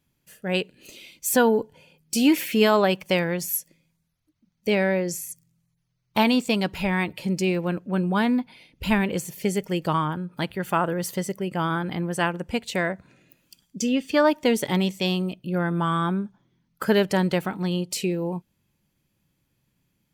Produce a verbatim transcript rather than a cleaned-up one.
right? So do you feel like there's there's anything a parent can do when, when one parent is physically gone, like your father is physically gone and was out of the picture? Do you feel like there's anything your mom could have done differently to